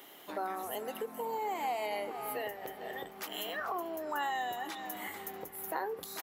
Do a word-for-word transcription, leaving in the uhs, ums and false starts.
And look at that. Ow. So cute.